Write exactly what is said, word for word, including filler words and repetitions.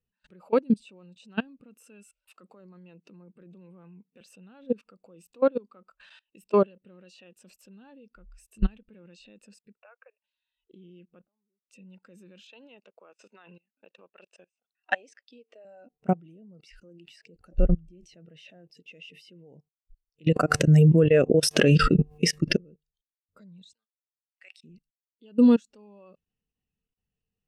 Приходим, с чего начинаем процесс, в какой момент мы придумываем персонажей, в какую историю, как история превращается в сценарий, как сценарий превращается в спектакль, и потом некое завершение, такое осознание этого процесса. А есть какие-то проблемы психологические, к которым дети обращаются чаще всего? Или как-то наиболее остро их испытывают? Конечно. Какие? Я думаю, что